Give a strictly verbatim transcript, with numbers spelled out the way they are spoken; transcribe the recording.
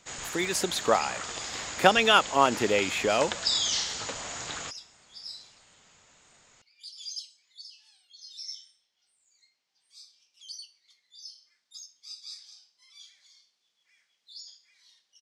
free to subscribe. Coming up on today's show,